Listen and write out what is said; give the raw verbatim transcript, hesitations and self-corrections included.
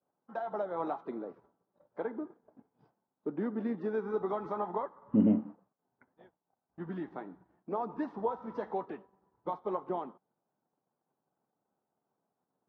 die but have everlasting life. Correct? So do you believe Jesus is the begotten Son of God? Mm-hmm. You believe, fine. Now this verse which I quoted, Gospel of John,